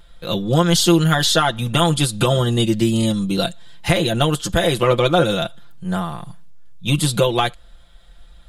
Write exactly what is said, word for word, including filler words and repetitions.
A woman shooting her shot, you don't just go in a nigga D M and be like, hey, I noticed your page, blah, blah, blah, blah, blah. Nah. You just go like,